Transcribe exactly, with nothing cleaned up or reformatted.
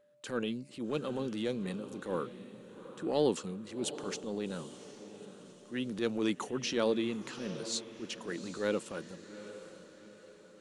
Turning, he went among the young men of the guard, to all of whom he was personally known, greeting them with a cordiality and kindness which greatly gratified them.